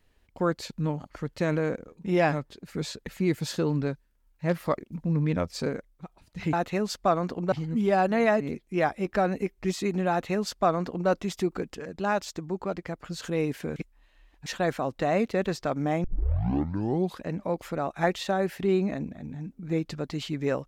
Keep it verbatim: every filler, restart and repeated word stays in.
kort nog vertellen ja. dat vers, vier verschillende, hè, hoe noem je dat? Uh, ja, het is heel spannend, omdat ja, nou ja, het, ja, ik kan, ik, het is inderdaad heel spannend, omdat het is natuurlijk het, het laatste boek wat ik heb geschreven. Ik schrijf altijd, hè, dat is dan mijn monoloog en ook vooral uitzuivering en, en, en weten wat is je wil.